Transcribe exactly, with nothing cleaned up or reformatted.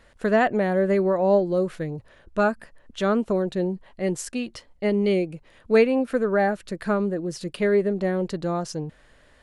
For that matter, they were all loafing, Buck, John Thornton, and Skeet and Nig, waiting for the raft to come that was to carry them down to Dawson.